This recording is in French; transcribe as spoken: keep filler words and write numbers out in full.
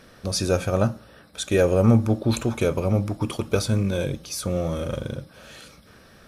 dans ces affaires-là. Parce qu'il y a vraiment beaucoup, je trouve qu'il y a vraiment beaucoup trop de personnes euh, qui sont... euh,